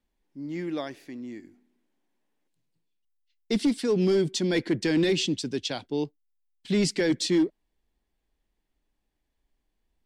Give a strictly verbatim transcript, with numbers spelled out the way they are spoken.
new life in you. If you feel moved to make a donation to the chapel, please go to